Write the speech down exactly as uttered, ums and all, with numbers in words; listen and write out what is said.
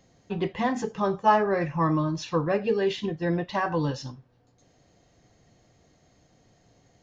The body depends upon thyroid hormones for regulation of their metabolism.